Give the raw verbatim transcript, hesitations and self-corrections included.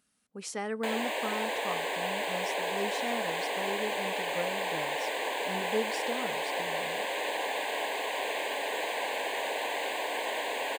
We sat around the fire talking as the blue shadows faded into gray dusk and the big stars came out.